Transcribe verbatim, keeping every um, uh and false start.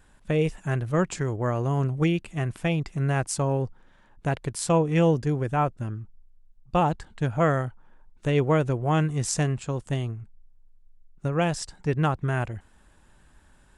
Faith and virtue were alone weak and faint in that soul that could so ill do without them, but to her they were the one essential thing. The rest did not matter.